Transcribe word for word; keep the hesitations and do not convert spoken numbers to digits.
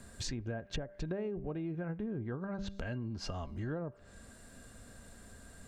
receive that check today. What are you going to do? You're going to spend some. You're going to